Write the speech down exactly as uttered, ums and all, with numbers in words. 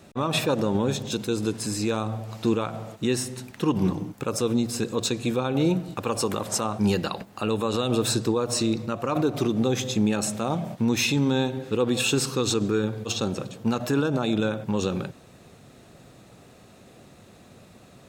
Mam świadomość, że to jest decyzja, która jest trudną. Pracownicy oczekiwali, a pracodawca nie dał. Ale uważałem, że w sytuacji naprawdę trudności miasta musimy robić wszystko, żeby oszczędzać. Na tyle, na ile możemy.